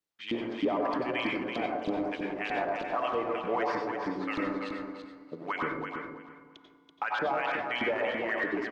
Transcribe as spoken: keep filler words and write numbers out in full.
gives the opportunity of the and elevate the voices and concerns of women. I try to do that here.